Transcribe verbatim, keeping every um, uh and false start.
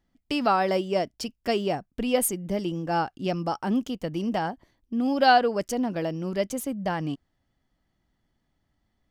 ಮಟ್ಟಿವಾಳಯ್ಯ ಚಿಕ್ಕಯ್ಯ ಪ್ರಿಯಸಿದ್ಧಲಿಂಗಾ ಎಂಬ ಅಂಕಿತದಿಂದ ನೂರಾರು ವಚನಗಳನ್ನು ರಚಿಸಿದ್ದಾನೆ.